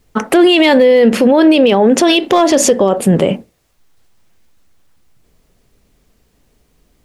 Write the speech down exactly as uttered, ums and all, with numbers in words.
막둥이면은 부모님이 엄청 이뻐하셨을 것 같은데.